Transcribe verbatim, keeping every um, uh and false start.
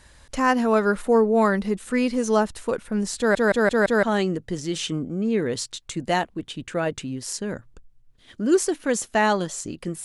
Tad, however, forewarned, had freed his left foot from the stirrup, occupying the position nearest to that which he tried to usurp. Lucifer's fallacy consists